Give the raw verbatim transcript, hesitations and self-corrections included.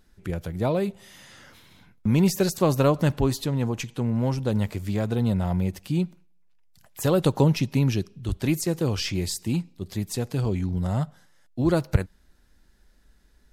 a tak ďalej. Ministerstvo a zdravotné poisťovne voči k tomu môžu dať nejaké vyjadrenie, námietky. Celé to končí tým, že do tridsiateho šiesteho do tridsiateho júna úrad pre